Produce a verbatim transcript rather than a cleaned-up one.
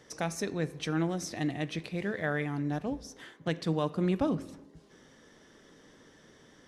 Discuss it with journalist and educator Ariane Nettles. I'd like to welcome you both.